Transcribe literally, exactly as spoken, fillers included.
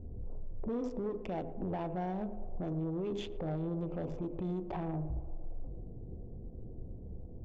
Please look at lava when you reach the university town.